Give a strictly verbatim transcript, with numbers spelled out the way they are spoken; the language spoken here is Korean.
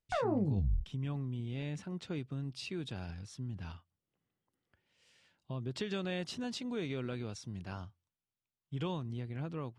신곡 김용미의 상처 입은 치유자였습니다. 어, 며칠 전에 친한 친구에게 연락이 왔습니다. 이런 이야기를 하더라고요.